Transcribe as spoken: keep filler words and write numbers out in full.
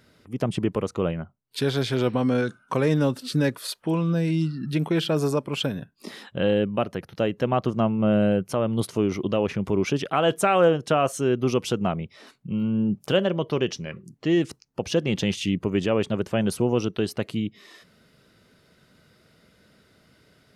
Witam Ciebie po raz kolejny. Cieszę się, że mamy kolejny odcinek wspólny i dziękuję jeszcze raz za zaproszenie. Bartek, tutaj tematów nam całe mnóstwo już udało się poruszyć, ale cały czas dużo przed nami. Trener motoryczny. Ty w poprzedniej części powiedziałeś nawet fajne słowo, że to jest taki